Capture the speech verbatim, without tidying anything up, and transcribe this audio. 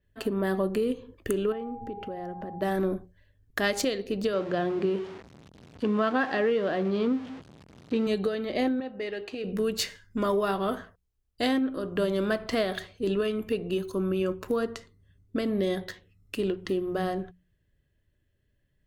kimakogi pi lweny pi twero pa dano kacel ki jo gangi. I mwaka aryo anyim, inge gonyo en me bedo ki buc ma woko, en odonyo matek i lweny pi giko miyo pwot me nek ki lutim bal.